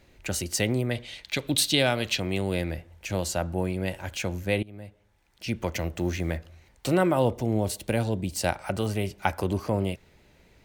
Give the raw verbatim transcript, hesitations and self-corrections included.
Čo si ceníme, čo uctievame, čo milujeme, čoho sa bojíme a čo veríme, či po čom túžime. To nám malo pomôcť prehlbiť sa a dozrieť ako duchovne,